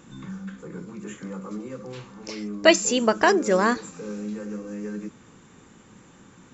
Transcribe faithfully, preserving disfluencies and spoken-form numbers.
спасибо, как дела?